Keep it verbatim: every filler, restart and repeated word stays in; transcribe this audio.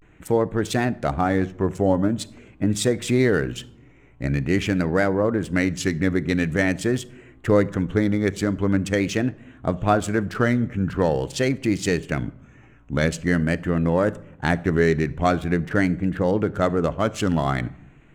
four percent, the highest performance in six years. In addition, the railroad has made significant advances toward completing its implementation of Positive Train Control safety system. Last year, Metro-North activated Positive Train Control to cover the Hudson Line.